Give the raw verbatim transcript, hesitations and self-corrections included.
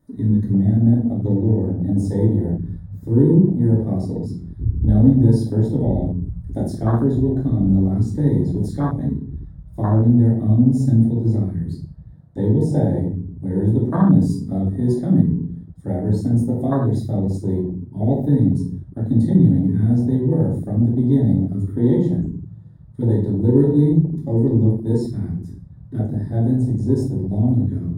in the commandment of the Lord and Savior through your apostles, knowing this first of all, that scoffers will come in the last days with scoffing, following their own sinful desires. They will say, where is the promise of his coming? For ever since the fathers fell asleep, all things are continuing as they were from the beginning of creation. For they deliberately overlook this fact, that the heavens existed long ago,